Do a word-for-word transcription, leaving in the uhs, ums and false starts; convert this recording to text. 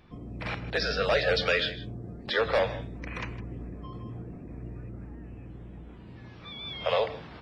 This is a lighthouse, mate. It's your call.